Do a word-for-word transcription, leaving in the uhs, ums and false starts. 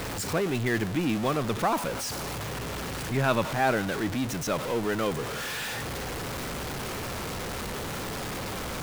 is claiming here to be one of the prophets. You have a pattern that repeats itself over and over.